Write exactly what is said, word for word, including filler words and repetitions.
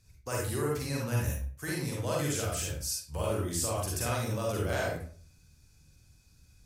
Like European linen, premium luggage options, buttery soft Italian leather bag,